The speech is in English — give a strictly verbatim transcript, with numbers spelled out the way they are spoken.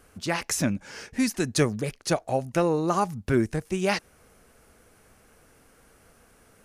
Jackson, who's the director of The Love Booth, a theatrical